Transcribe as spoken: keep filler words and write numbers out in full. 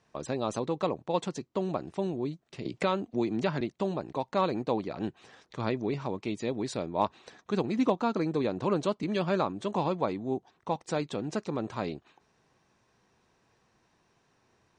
馬來西亞首都吉隆坡出席東盟峰會期間會晤一系列東盟國家領導人。佢喺會後嘅記者會上話，佢同呢啲國家嘅領導人討論咗點樣喺南中國海維護國際準則嘅問題。